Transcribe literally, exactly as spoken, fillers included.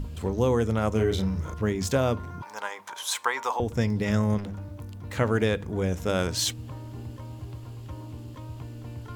were lower than others and raised up. And then I sprayed the whole thing down, covered it with a